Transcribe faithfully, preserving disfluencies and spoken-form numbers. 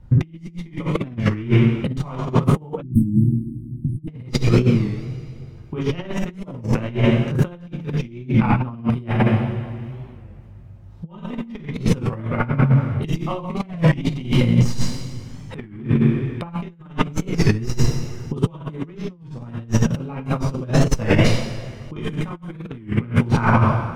This documentary entitled The Four History, which airs this Wednesday, the thirteenth of June at nine p.m. One of the contributors to the programme is the architect H D Ince, who, back in the nineteen sixties, was one of the original designers of the Lancaster West estate, which would come to conclude Grenfell Tower.